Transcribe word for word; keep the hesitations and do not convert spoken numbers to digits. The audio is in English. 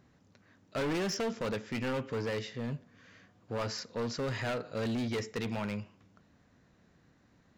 A rehearsal for the funeral procession was also held early yesterday morning.